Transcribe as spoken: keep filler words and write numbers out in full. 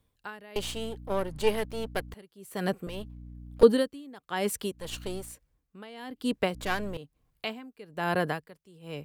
آرائشی اور جہتی پتھر کی صنعت میں قدرتی نقائص کی تشخیص معیار کی پہچان میں اہم کردار ادا کرتی ہے۔